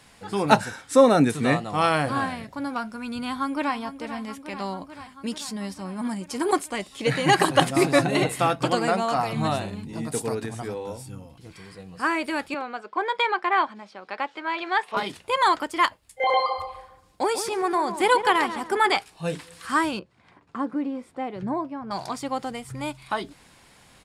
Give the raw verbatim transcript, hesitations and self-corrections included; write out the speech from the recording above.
そうなんです。そうなんですね。はい、はい、この番組にねんはんぐらいやってるんですけど、ミキシの良さを今まで一度も伝えきれていなかったというねことが今分かりましたね。いいところですよ。ありがとうございます。はい、では今日はまずこんなテーマからお話を伺ってまいります。はい、テーマはこちら。美味しいものをゼロからひゃくまで。はい、はい、アグリースタイル農業のお仕事ですね。はい。